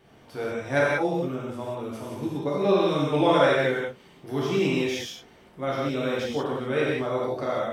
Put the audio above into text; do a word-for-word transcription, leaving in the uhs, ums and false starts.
te heropenen van de, van de voetbalkant. Omdat het een belangrijke voorziening is, waar ze niet alleen sport en beweging, maar ook elkaar